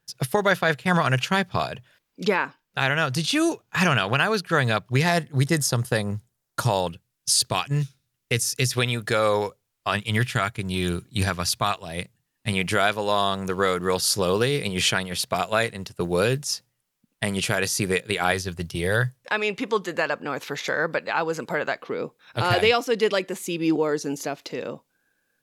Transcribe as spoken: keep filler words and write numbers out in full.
a four by five camera on a tripod. Yeah. I don't know. Did you, I don't know. When I was growing up, we had, we did something called spotting. It's, it's when you go on in your truck and you, you have a spotlight and you drive along the road real slowly and you shine your spotlight into the woods and you try to see the, the eyes of the deer. I mean, people did that up north for sure, but I wasn't part of that crew. Okay. Uh, they also did like the C B wars and stuff too.